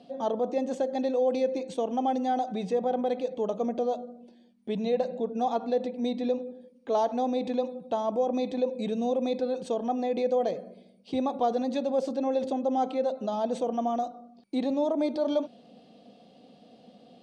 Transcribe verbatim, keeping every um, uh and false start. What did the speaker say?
അറുപത്തിയഞ്ച് സെക്കൻഡിൽ ഓടിയെത്തി സ്വർണ്ണമണിഞ്ഞാണ് വിജയപരമ്പരയ്ക്ക് തുടക്കമിട്ടത്. പിന്നീട് കുട്നോ അത്ലറ്റിക് മീറ്റിലും ക്ലാഡ്നോ മീറ്റിലും ടാബോർ മീറ്റിലും ഇരുന്നൂറ് മീറ്ററിൽ സ്വർണം നേടിയതോടെ ഹിമ പതിനഞ്ച് ദിവസത്തിനുള്ളിൽ സ്വന്തമാക്കിയത് നാല് സ്വർണ്ണമാണ്. ഇരുന്നൂറ് മീറ്ററിലും